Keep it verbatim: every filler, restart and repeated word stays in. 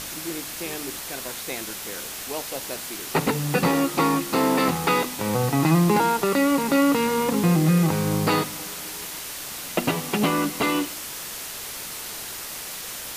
Unit ten, which is kind of our standard pair. Well sussed that cedar.